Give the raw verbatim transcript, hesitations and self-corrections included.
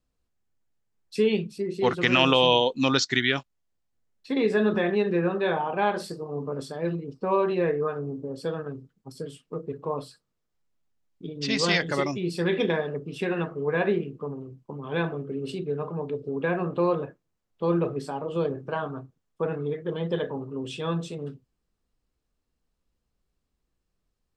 Sí, sí, sí. Porque no lo, no lo escribió. Sí, ya no tenían de dónde agarrarse como para saber la historia y bueno, empezaron a hacer sus propias cosas. Y, sí, bueno, sí, acabaron. Y se, y se ve que la, le quisieron apurar y como, como hablamos al principio, ¿no? Como que apuraron todos, la, todos los desarrollos de la trama. Fueron directamente a la conclusión sin...